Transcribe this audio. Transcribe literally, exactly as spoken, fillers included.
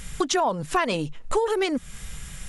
John, Fanny, call him in.